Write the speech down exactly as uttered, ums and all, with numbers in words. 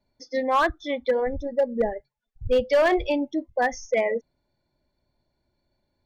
do not return to the blood; they turn into pus cells